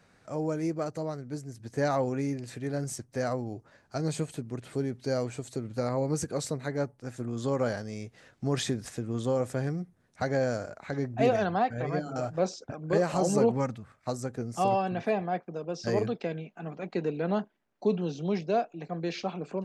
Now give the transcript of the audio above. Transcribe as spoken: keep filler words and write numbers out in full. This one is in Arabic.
هو ليه بقى طبعا البيزنس بتاعه وليه الفريلانس بتاعه. انا شفت البورتفوليو بتاعه وشفت البتاع، هو ماسك اصلا حاجة في الوزارة يعني، مرشد في الوزارة، فاهم؟ حاجة حاجة كبيرة ايوه انا يعني. معاك انا معاك في ده، فهي بس ب- هي حظك عمره. برضو، حظك ان الصراحة اه انا تمشي. فاهم معاك في ده، بس برضو ايوه. يعني انا متاكد ان انا كود مزموج ده اللي كان بيشرح لي